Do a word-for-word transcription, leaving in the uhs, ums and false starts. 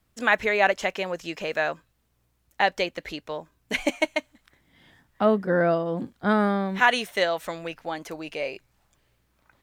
This is my periodic check-in with you, Kavo. Update the people. Oh, girl. Um, How do you feel from week one to week eight?